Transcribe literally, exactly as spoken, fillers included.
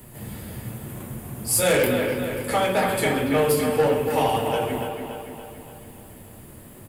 So, coming back to the most important part that we